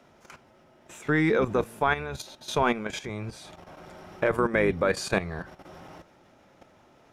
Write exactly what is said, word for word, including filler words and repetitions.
Three of the finest sewing machines ever made by Singer.